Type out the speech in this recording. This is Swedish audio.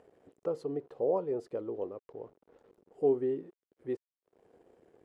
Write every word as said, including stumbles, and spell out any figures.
som Italien ska låna på. Och vi, vi